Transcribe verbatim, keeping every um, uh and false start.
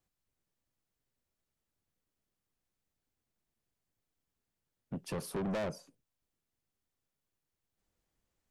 अच्छा, सूरदास।